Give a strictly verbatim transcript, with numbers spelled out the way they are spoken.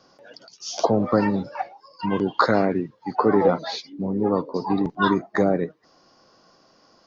Kompanyi Murukali ikorera mu nyubako iri muri gare